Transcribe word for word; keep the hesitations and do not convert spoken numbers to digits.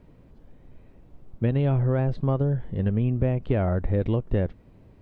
Many a harassed mother in a mean backyard had looked at